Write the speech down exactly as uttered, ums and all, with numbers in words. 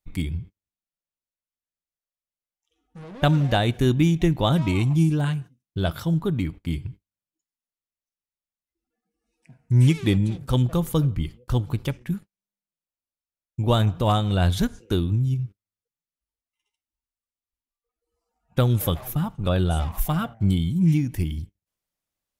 kiện. Tâm đại từ bi trên quả địa Như Lai là không có điều kiện. Nhất định không có phân biệt, không có chấp trước, hoàn toàn là rất tự nhiên. Trong Phật Pháp gọi là Pháp nhĩ như thị.